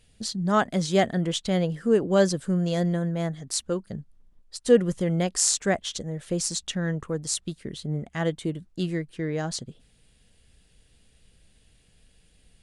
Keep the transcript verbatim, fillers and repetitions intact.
not as yet understanding who it was of whom the unknown man had spoken, stood with their necks stretched and their faces turned toward the speakers in an attitude of eager curiosity.